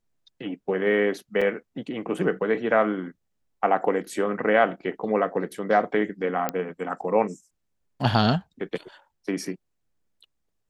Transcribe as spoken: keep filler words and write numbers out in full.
y puedes ver, inclusive puedes ir al, a la colección real, que es como la colección de arte de la, de, de la Corona. Ajá. Sí, sí.